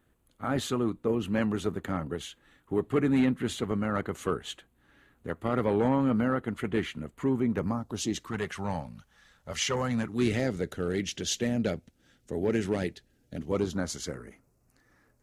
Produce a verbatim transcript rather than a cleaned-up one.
I salute those members of the Congress who are putting the interests of America first. They're part of a long American tradition of proving democracy's critics wrong, of showing that we have the courage to stand up for what is right and what is necessary.